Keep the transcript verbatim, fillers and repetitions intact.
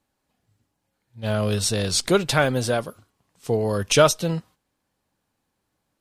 Now is as good a time as ever for Justin